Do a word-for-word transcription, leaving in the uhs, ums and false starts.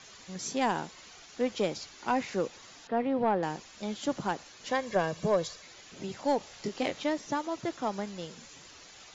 Musia, Burgess, Ashok, Kariwala, and Subhat Chandra Bose. We hope to capture some of the common names.